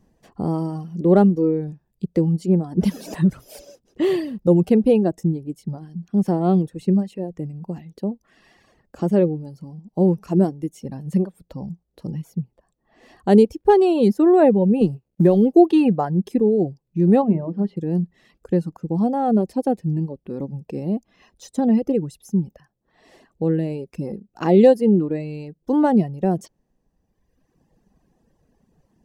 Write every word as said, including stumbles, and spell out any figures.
아, 노란불 이때 움직이면 안 됩니다, 여러분. 너무 캠페인 같은 얘기지만 항상 조심하셔야 되는 거 알죠? 가사를 보면서 어우 가면 안 되지라는 생각부터 저는 했습니다. 아니 티파니 솔로 앨범이 명곡이 많기로 유명해요, 사실은. 그래서 그거 하나하나 찾아 듣는 것도 여러분께 추천을 해드리고 싶습니다. 원래 이렇게 알려진 노래뿐만이 아니라